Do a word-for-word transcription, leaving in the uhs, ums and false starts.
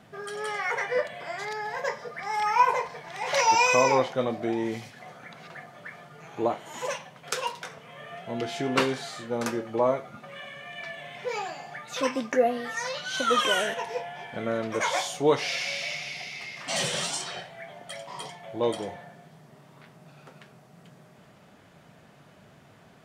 The color is gonna be black. On the shoelace is gonna be black. Should be gray. Should be gray. And then the swoosh logo.